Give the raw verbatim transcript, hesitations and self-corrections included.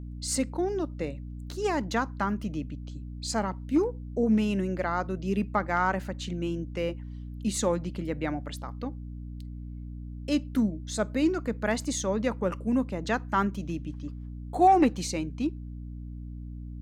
Secondo te, chi ha già tanti debiti sarà più o meno in grado di ripagare facilmente i soldi che gli abbiamo prestato? E tu, sapendo che presti soldi a qualcuno che ha già tanti debiti, come ti senti?